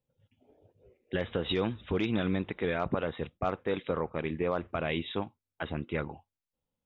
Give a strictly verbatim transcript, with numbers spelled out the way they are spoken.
La estación fue originalmente creada para ser parte del Ferrocarril de Valparaíso a Santiago.